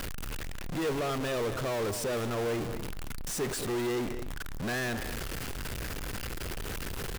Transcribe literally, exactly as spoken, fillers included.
Give Larmel a call at seven oh eight, six three eight, nine